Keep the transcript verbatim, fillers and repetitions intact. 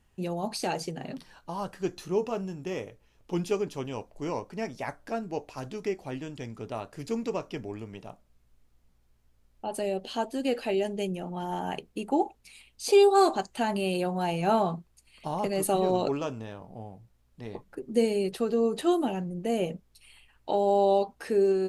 이 영화 혹시 아시나요? 아, 그거 들어봤는데 본 적은 전혀 없고요. 그냥 약간 뭐 바둑에 관련된 거다. 그 정도밖에 모릅니다. 맞아요. 바둑에 관련된 영화이고 실화 바탕의 영화예요. 아, 그렇군요. 그래서 몰랐네요. 어, 네. 그- 네, 저도 처음 알았는데 어, 그